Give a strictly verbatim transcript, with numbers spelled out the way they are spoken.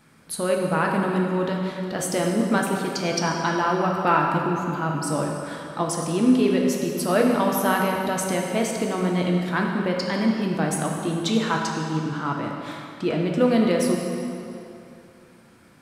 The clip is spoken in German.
Zeugen wahrgenommen wurde, dass der mutmaßliche Täter Allahu Akbar gerufen haben soll. Außerdem gebe es die Zeugenaussage, dass der Festgenommene im Krankenbett einen Hinweis auf den Dschihad gegeben habe. Die Ermittlungen der so